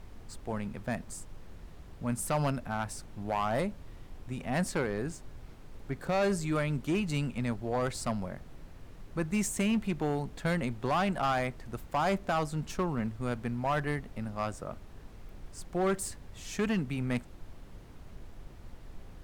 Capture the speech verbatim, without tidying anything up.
sporting events. When someone asks why, the answer is because you are engaging in a war somewhere. But these same people turn a blind eye to the five thousand children who have been martyred in Gaza. Sports shouldn't be mixed